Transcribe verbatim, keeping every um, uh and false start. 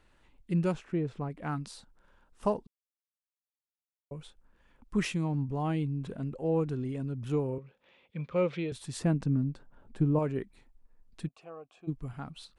Industrious like ants, thought pushing on blind and orderly and absorbed, impervious to sentiment, to logic, to terror too perhaps.